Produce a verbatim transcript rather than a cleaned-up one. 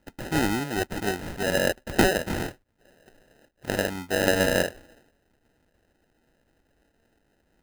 and uh,